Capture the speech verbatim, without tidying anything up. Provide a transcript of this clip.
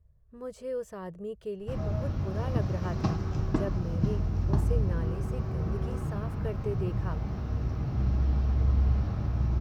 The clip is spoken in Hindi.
मुझे उस आदमी के लिए बहुत बुरा लग रहा था जब मैंने उसे नाले से गंदगी साफ करते देखा।